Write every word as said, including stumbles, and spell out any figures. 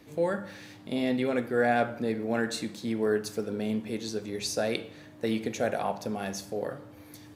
for, and you want to grab maybe one or two keywords for the main pages of your site that you can try to optimize for.